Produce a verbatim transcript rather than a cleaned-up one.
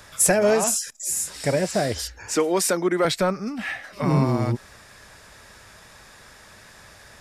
Servus. Ja. Grüß euch. So, Ostern gut überstanden? Oh.